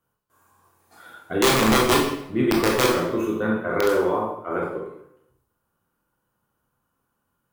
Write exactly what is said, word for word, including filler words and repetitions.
Haien ondotik, bi bikotek hartu zuten erreleboa agertokian.